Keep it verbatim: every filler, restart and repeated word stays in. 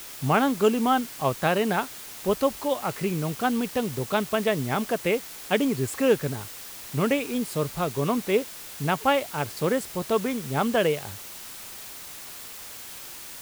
ᱢᱟᱲᱟᱝ ᱜᱟᱹᱞᱤᱢᱟᱱ ᱟᱣᱛᱟ ᱨᱮᱱᱟᱜ ᱯᱚᱛᱚᱵ ᱠᱚ ᱟᱹᱠᱷᱨᱤᱧ ᱱᱚᱝᱠᱟᱱ ᱢᱤᱫᱴᱟᱝ ᱫᱳᱠᱟᱱ ᱯᱟᱸᱡᱟ ᱧᱟᱢ ᱠᱟᱛᱮ ᱟᱹᱰᱤᱧ ᱨᱟᱹᱥᱠᱟᱹ ᱟᱠᱟᱱᱟ ᱾ ᱱᱚᱸᱰᱮ ᱤᱧ ᱥᱚᱨᱯᱷᱟ ᱜᱚᱱᱚᱝ ᱛᱮ ᱱᱟᱯᱟᱭ ᱟᱨ ᱥᱚᱨᱮᱥ ᱯᱚᱛᱚᱵ ᱤᱧ ᱧᱟᱢ ᱫᱟᱲᱮᱭᱟᱜᱼᱟ ᱾